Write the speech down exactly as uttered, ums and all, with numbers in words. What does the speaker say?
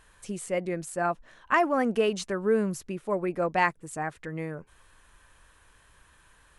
He said to himself, I will engage the rooms before we go back this afternoon.